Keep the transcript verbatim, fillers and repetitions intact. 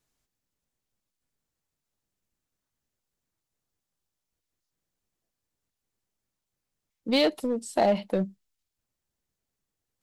Viu? Tudo certo.